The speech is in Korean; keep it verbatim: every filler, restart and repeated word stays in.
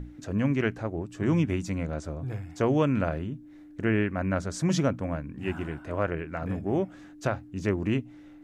전용기를 타고 조용히 베이징에 가서 네. 저우언라이를 만나서 스무 시간 동안 얘기를 야. 대화를 나누고 네. 자 이제 우리